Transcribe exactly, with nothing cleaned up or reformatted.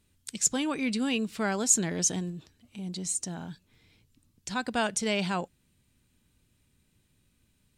explain what you're doing for our listeners and, and just uh, talk about today how